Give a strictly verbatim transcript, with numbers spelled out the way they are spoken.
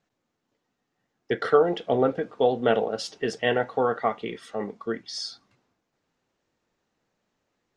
The current Olympic gold medalist is Anna Korakaki from Greece.